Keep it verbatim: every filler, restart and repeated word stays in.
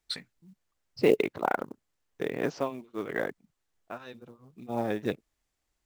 Sí. Sí, claro. Sí, son gustos de cada quien. Ay, pero no, ya.